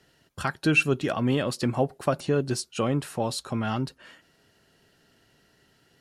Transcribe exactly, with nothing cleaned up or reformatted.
Praktisch wird die Armee aus dem Hauptquartier des Joint Force Command